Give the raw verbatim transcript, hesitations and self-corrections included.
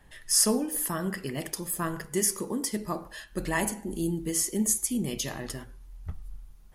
Soul, Funk, Electro-Funk, Disco und Hip-Hop begleiteten ihn bis ins Teenageralter.